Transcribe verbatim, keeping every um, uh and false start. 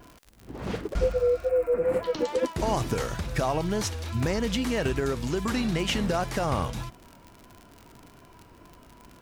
Author, columnist, managing editor of Liberty Nation dot com.